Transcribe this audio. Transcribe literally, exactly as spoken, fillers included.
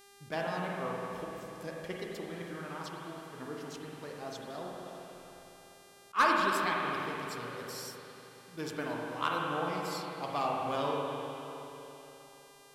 bet on it or pick it to win if you're in an Oscar pool for an original screenplay as well. I just happen to think it's a, it's, there's been a lot of noise about, well,